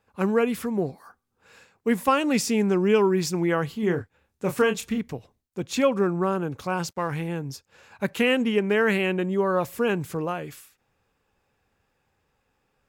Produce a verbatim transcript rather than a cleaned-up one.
I'm ready for more. We've finally seen the real reason we are here, the French people. The children run and clasp our hands, a candy in their hand, and you are a friend for life.